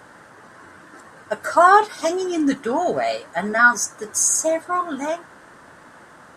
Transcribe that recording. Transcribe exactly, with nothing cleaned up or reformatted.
A card hanging in the doorway announced that several lang-